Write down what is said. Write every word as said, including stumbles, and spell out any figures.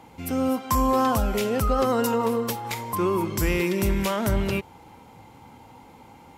तू कुआड़े गलु तू बेईमानी